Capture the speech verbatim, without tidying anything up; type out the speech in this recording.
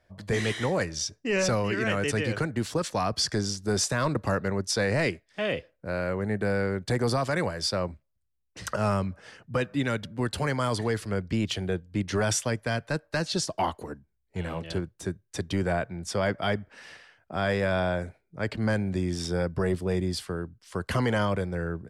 they make noise. Yeah, so, you know, right, it's like do. You couldn't do flip-flops because the sound department would say, hey, hey, uh, we need to take those off anyway. So, um, but, you know, we're twenty miles away from a beach, and to be dressed like that, that that's just awkward, you know, yeah. to, to, to do that. And so I, I, I, uh, I commend these uh, brave ladies for, for coming out, and they're,